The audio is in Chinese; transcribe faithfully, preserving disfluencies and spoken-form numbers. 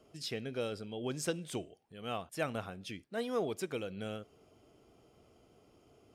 之前那个什么纹身左有没有这样的韩剧？那因为我这个人呢，